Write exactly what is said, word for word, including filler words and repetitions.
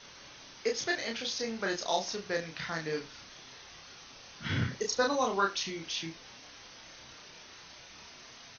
It's been interesting, but it's also been kind of, it's been a lot of work to, to